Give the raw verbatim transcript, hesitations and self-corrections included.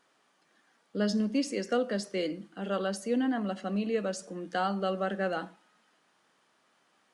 Les notícies del castell es relacionen amb la família vescomtal del Berguedà.